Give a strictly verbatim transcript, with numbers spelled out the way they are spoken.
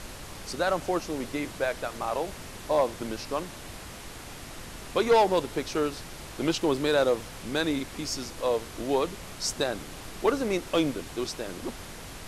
So that, unfortunately, we gave back that model of the Mishkan. But you all know the pictures. The Mishkan was made out of many pieces of wood standing. What does it mean, oimdim? They were standing.